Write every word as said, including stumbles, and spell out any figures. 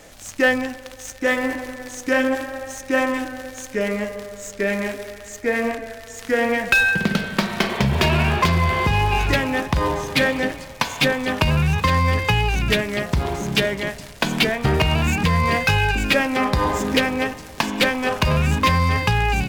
Skeng, skeng, skeng, skeng, skeng, skeng, skeng, skeng. Skeng, skeng, skeng, skeng, skeng, skeng, skeng, skeng, skeng, skeng, skeng, skeng, skeng,